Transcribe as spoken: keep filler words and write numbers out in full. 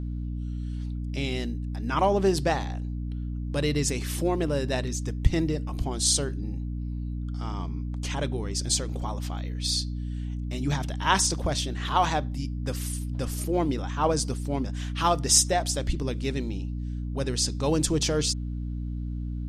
And not all of it is bad, but it is a formula that is dependent upon certain um, categories and certain qualifiers. And you have to ask the question, how have the, the, the formula, how is the formula, how have the steps that people are giving me, whether it's to go into a church,